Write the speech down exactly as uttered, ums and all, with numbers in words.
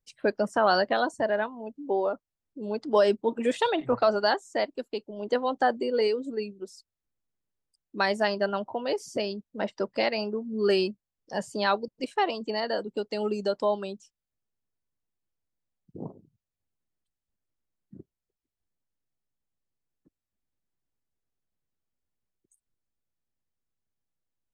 Acho que foi cancelada. Aquela série era muito boa. Muito boa. E por- justamente por causa da série que eu fiquei com muita vontade de ler os livros. Mas ainda não comecei. Mas estou querendo ler. Assim, algo diferente, né? da- Do que eu tenho lido atualmente.